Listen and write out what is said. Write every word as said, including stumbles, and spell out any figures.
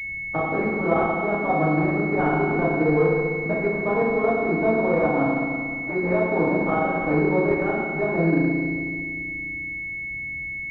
ਆਪਣੀ ਖੁਰਾਕ ਦੀਆਂ ਪਾਬੰਦੀਆਂ ਨੂੰ ਧਿਆਨ ਵਿੱਚ ਰੱਖਦੇ ਹੋਏ ਮੈਂ ਇਸ ਬਾਰੇ ਥੋੜਾ ਚਿੰਤਤ ਹੋ ਰਿਹਾ ਹਾਂ ਕਿ ਮੇਰਾ ਭੋਜਨ ਪਾਚਨ ਸਹੀ ਹੋਵੇਗਾ ਜਾਂ ਨਹੀਂ।